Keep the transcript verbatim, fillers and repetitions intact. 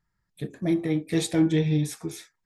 Porque também tem questão de riscos.